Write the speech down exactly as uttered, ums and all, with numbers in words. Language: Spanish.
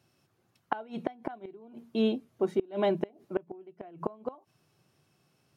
Habita en Camerún y, posiblemente, República del Congo.